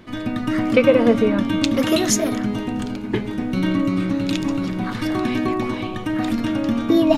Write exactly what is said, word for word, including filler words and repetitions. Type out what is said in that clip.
¿Qué quieres decir? Lo quiero ser. Vamos a ver qué cuál. Y